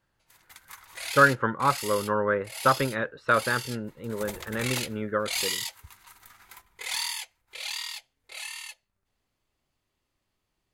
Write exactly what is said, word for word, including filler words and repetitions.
Starting from Oslo, Norway, stopping at Southampton, England, and ending in New York City.